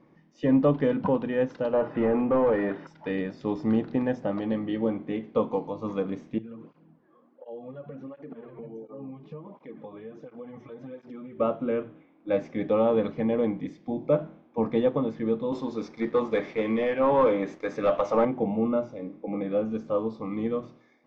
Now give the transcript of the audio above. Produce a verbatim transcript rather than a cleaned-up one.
Siento que él podría estar haciendo este, sus mítines también en vivo en TikTok o cosas del estilo. O una persona que también me gusta mucho, que podría ser buena influencer, es Judith Butler, la escritora del género en disputa, porque ella cuando escribió todos sus escritos de género este, se la pasaba en comunas, en comunidades de Estados Unidos.